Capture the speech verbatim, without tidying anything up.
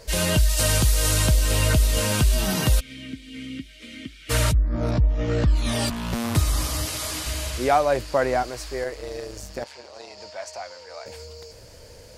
The Yacht Life party atmosphere is definitely the best time of your life.